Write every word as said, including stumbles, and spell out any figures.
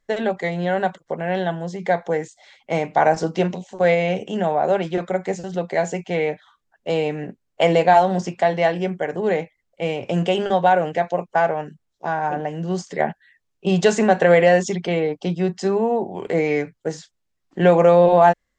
lo que vinieron a proponer en la música, pues eh, para su tiempo fue innovador y yo creo que eso es lo que hace que em, el legado musical de alguien perdure, eh, en qué innovaron, qué aportaron a la industria. Y yo sí me atrevería a decir que, que U dos eh, pues logró